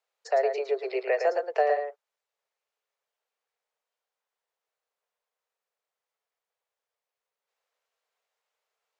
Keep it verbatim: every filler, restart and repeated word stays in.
सारी चीजों के लिए पैसा लगता है।